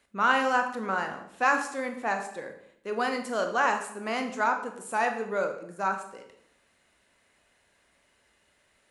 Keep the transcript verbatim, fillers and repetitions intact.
Mile after mile, faster and faster, they went until at last the man dropped at the side of the road, exhausted.